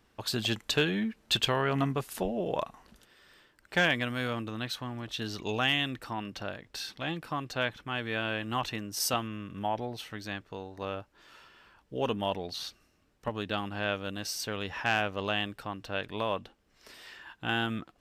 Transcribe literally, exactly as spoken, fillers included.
Oxygen two, tutorial number four. Okay, I'm going to move on to the next one, which is land contact. Land contact may be uh, not in some models, for example, uh, water models probably don't have a necessarily have a land contact L O D. Um,